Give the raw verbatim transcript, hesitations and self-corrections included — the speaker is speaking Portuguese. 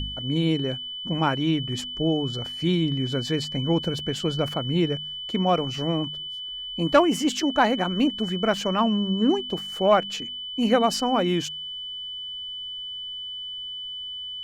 família, com marido, esposa, filhos, às vezes tem outras pessoas da família que moram juntos. Então existe um carregamento vibracional muito forte em relação a isso.